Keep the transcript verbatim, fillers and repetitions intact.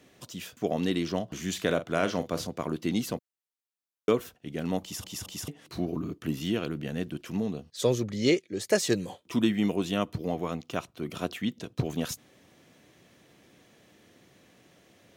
pour emmener les gens jusqu'à la plage en passant par le tennis, en golf également qui serait, qui serait, qui serait pour le plaisir et le bien-être de tout le monde. Sans oublier le stationnement. Tous les Wimerosiens pourront avoir une carte gratuite pour venir